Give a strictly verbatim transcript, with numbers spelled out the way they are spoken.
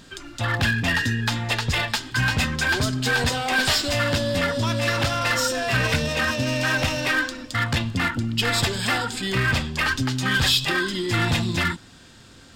Just to have you each day.